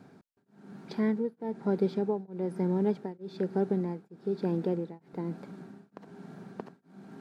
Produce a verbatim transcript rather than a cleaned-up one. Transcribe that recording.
چند روز بعد پادشاه با ملازمانش برای شکار به نزدیکی جنگلی رفتند.